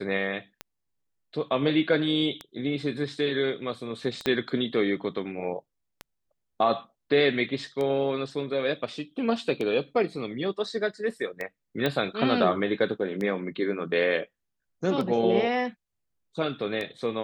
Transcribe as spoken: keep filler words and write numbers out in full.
ですね。と、アメリカに隣接している、まあ、その接している国ということもあって、メキシコの存在はやっぱ知ってましたけど、やっぱりその見落としがちですよね。皆さんカナダ、アうん。メリカとかに目を向けるので、なんかそうですこね。う、ちゃんとね、その